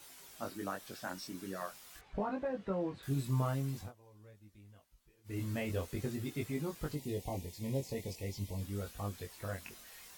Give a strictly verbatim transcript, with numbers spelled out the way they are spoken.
as we like to fancy V R. What about those whose minds have already been up, been made up? Because if you, if you look particularly at politics, I mean, let's take as case in point U S politics currently.